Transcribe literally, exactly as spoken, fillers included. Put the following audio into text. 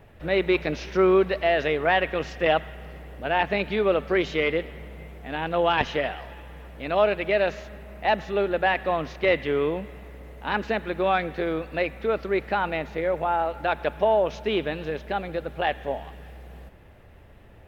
may be construed as a radical step, but I think you will appreciate it, and I know I shall. In order to get us absolutely back on schedule, I'm simply going to make two or three comments here while Doctor Paul Stevens is coming to the platform.